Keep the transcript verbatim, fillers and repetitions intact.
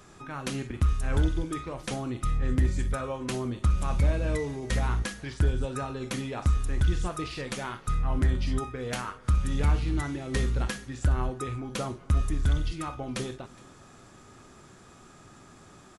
Calibre é o do microfone, M C Fel é o nome, favela é o lugar, tristezas e alegrias, tem que saber chegar, aumente o B A, viaje na minha letra, vista ao bermudão, o pisante e a bombeta.